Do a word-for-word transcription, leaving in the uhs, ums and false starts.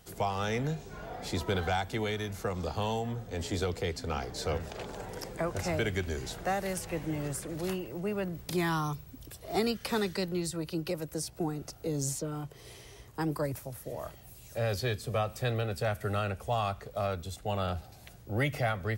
Fine. She's been evacuated from the home, and she's okay tonight. So okay. That's a bit of good news. That is good news. We, we would, yeah, any kind of good news we can give at this point is, uh, I'm grateful for. As it's about ten minutes after nine o'clock, uh, just want to recap briefly.